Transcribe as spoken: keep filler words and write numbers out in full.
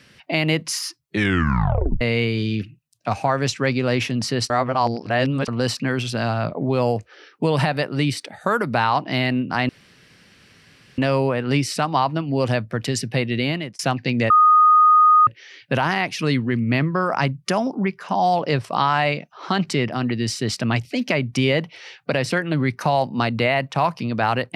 And it's a a harvest regulation system of it all that listeners uh, will will have at least heard about, and I know at least some of them will have participated in. It's something that that I actually remember. I don't recall if I hunted under this system. I think I did, but I certainly recall my dad talking about it.